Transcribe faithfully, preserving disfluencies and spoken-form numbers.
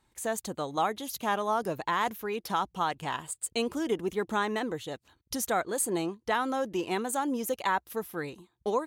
Access to the largest catalog of ad-free top podcasts included with your Prime membership. To start listening, download the Amazon Music app for free or